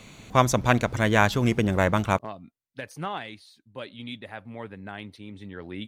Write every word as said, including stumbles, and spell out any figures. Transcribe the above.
ความสัมพันธ์กับภรรยาช่วงนี้เป็นอย่างไรบ้างครับ Um, that's nice, but you need to have more than nine teams in your league.